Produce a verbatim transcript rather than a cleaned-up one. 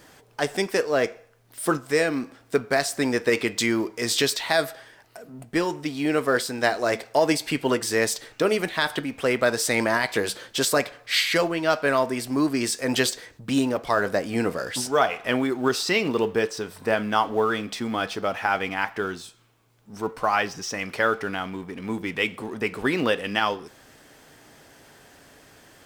I think that, like, for them, the best thing that they could do is just have build the universe in that, like, all these people exist, don't even have to be played by the same actors, just, like, showing up in all these movies and just being a part of that universe. Right, and we, we're seeing little bits of them not worrying too much about having actors reprise the same character now movie to movie. They, they greenlit, and now